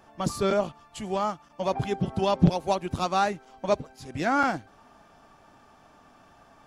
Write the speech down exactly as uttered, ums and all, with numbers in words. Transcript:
Ma soeur, tu vois, on va prier pour toi pour avoir du travail. On va... C'est bien.